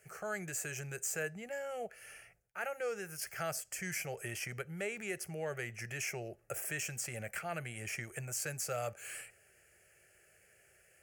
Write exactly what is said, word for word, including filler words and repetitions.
concurring decision that said, you know, I don't know that it's a constitutional issue, but maybe it's more of a judicial efficiency and economy issue in the sense of